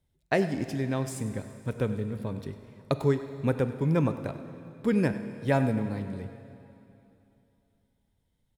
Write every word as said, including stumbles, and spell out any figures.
ꯑꯩꯒꯤ ꯏꯆꯤꯜ-ꯏꯅꯥꯎꯁꯤꯡꯒ ꯃꯇꯝ ꯂꯦꯟꯕ ꯄꯥꯝꯖꯩ꯫ ꯑꯩꯈꯣꯏ ꯃꯇꯝ ꯄꯨꯝꯅꯃꯛꯇ ꯄꯨꯟꯅ ꯌꯥꯝꯅ ꯅꯨꯡꯉꯥꯏꯅ ꯂꯩ꯫